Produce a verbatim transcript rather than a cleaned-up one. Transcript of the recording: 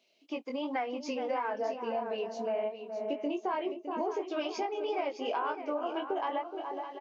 कितनी नई चीजें आ जाती हैं बीच में, कितनी सारी वो सिचुएशन ही नहीं रहती, आप दोनों बिल्कुल अलग अलग